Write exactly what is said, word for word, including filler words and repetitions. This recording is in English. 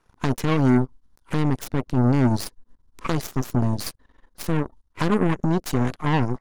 I tell you, I am expecting news, priceless news, so I don't want Mitya at all.